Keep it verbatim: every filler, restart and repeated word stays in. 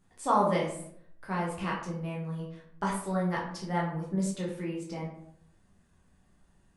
"What's all this?" cries Captain Manly, bustling up to them with Mister Freesden.